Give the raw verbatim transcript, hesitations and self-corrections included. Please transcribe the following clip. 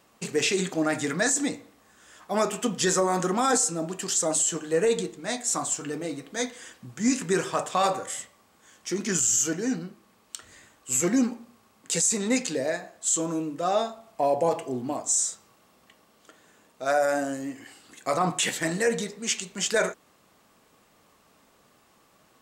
İlk beşe ilk ona girmez mi? Ama tutup cezalandırma açısından bu tür sansürlere gitmek, sansürlemeye gitmek büyük bir hatadır. Çünkü zulüm, zulüm kesinlikle sonunda abat olmaz. Ee, adam kefenler gitmiş gitmişler